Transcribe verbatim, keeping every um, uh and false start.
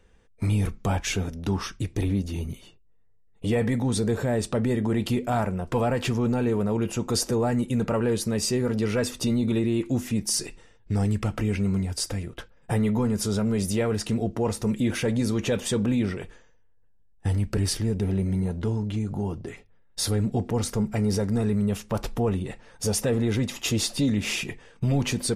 Мир падших душ и привидений. Я бегу, задыхаясь, по берегу реки Арно, поворачиваю налево на улицу Кастеллани и направляюсь на север, держась в тени галереи Уффици. Но они по-прежнему не отстают. Они гонятся за мной с дьявольским упорством, и их шаги звучат все ближе. Они преследовали меня долгие годы. Своим упорством они загнали меня в подполье, заставили жить в чистилище, мучиться